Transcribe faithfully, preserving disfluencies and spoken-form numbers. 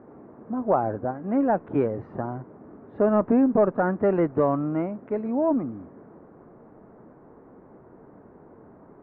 Ma guarda, nella Chiesa sono più importanti le donne che gli uomini.